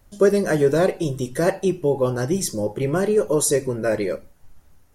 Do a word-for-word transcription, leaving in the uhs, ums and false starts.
Pueden ayudar indicar hipogonadismo primario o secundario.